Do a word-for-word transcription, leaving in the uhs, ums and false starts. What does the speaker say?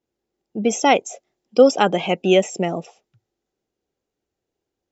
Besides, those are the happiest smells.